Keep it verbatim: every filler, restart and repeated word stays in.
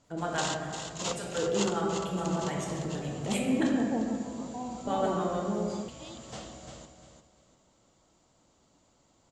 まだちょっと今今まだ行きたくないみたいな